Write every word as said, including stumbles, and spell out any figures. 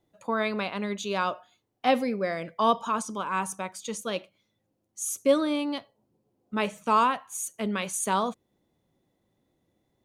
pouring my energy out everywhere in all possible aspects, just like spilling my thoughts and myself.